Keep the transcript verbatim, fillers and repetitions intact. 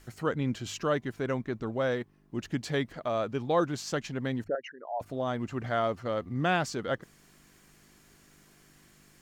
threatening to strike if they don't get their way, which could take uh, the largest section of manufacturing offline, which would have uh, massive economic